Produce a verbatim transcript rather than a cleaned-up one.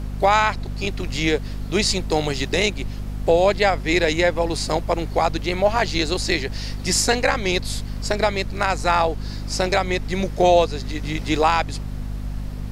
quarto, quinto dia dos sintomas de dengue, pode haver aí a evolução para um quadro de hemorragias, ou seja, de sangramentos, sangramento nasal, sangramento de mucosas, de, de, de lábios,